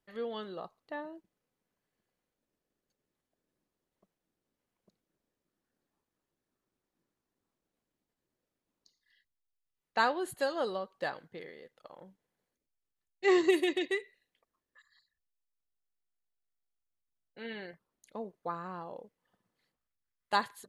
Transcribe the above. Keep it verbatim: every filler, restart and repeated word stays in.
Everyone locked out? That was still a lockdown period, though. Mm. Oh, wow. That's